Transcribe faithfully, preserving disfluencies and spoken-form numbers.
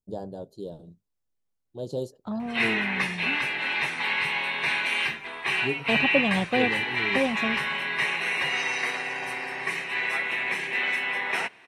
ยานดาวเทียมไม่ใช่อ๋อยุคเออถ้าเป็นอย่างนั้นก็ยังก็ยังใช้